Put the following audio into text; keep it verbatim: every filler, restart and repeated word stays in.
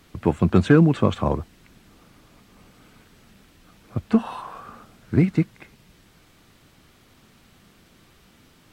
het plof van het penseel moet vasthouden. Maar toch weet ik